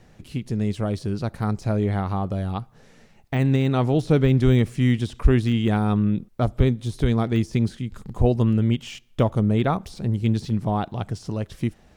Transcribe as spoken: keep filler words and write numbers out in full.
kicked in these races. I can't tell you how hard they are. And then I've also been doing a few just cruisy, um, I've been just doing like these things, you can call them the Mitch Docker meetups, and you can just invite like a select fifty.